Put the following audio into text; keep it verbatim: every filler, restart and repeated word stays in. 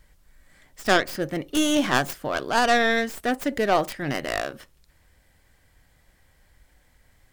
Starts with an E, has four letters. That's a good alternative.